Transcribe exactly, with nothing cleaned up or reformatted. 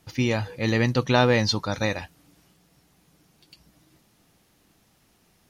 El evento clave en su carrera.